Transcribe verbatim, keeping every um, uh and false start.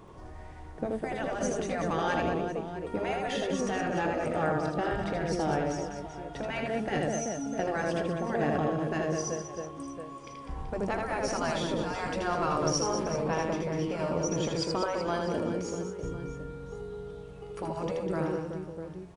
Feel free to listen to your body. You may wish instead of having the arms back to your sides to make fists and rest your forehead on the fists. With every exhalation, feel your tailbone softening back to your heels as your spine lengthens. Full deep breath.